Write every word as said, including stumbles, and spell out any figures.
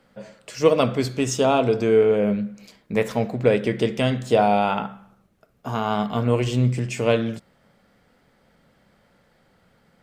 Toujours d'un peu spécial de d'être en couple avec quelqu'un qui a un, un origine culturelle